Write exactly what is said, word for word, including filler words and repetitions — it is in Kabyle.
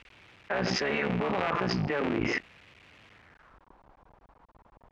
Ass-a yewweḍ ɣer tesdawit.